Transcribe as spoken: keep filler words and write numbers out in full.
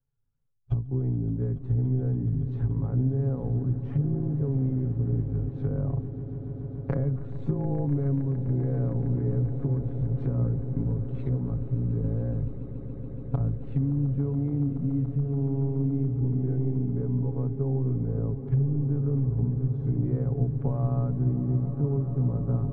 하고 있는데 재미난 일이 참 많네요. 우리 최민경님이 보내주셨어요. 엑소 멤버 중에 우리 엑소 진짜 뭐 기가 막힌데, 아, 김종인, 이승훈이 분명히 멤버가 떠오르네요. 팬들은 검색순위에 오빠들 이름이 떠올 때마다